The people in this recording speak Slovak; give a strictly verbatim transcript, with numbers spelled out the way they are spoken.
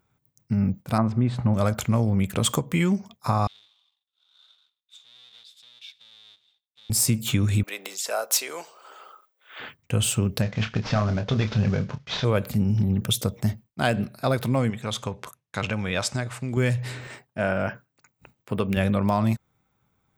transmisnú elektronovú mikroskopiu a in situ hybridizáciu. To sú také špeciálne metódy, ktoré nebudem popisovať, nie je podstatné. Elektronový mikroskop, každému je jasné, ako funguje. E, podobne ako normálny.